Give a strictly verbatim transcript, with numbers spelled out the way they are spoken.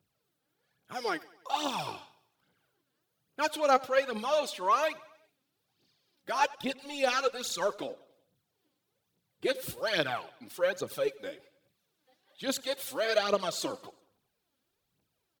I'm like, oh, that's what I pray the most, right? God, get me out of this circle. Get Fred out. And Fred's a fake name. Just get Fred out of my circle.